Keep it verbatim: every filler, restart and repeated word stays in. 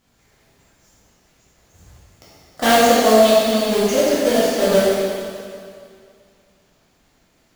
Как заполнять новый учет и расходов?